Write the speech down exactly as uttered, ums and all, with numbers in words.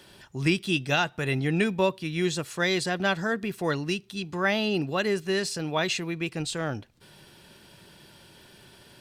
leaky gut, but in your new book, you use a phrase I've not heard before, leaky brain. What is this, and why should we be concerned?